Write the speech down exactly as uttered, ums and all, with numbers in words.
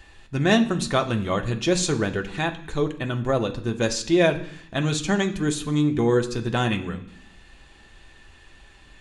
The man from Scotland Yard had just surrendered hat, coat, and umbrella to the vestiaire and was turning through swinging doors to the dining room.